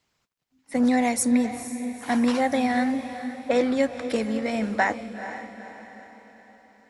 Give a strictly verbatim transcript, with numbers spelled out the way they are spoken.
Señora Smith, amiga de Anne Elliot que vive en Bath.